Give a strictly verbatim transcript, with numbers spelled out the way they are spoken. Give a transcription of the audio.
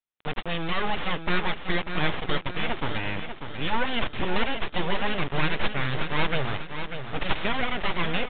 which we know was her favorite field place to get the beautiful man, U A is committed to delivering a bright experience for everyone. With the show edited by Nick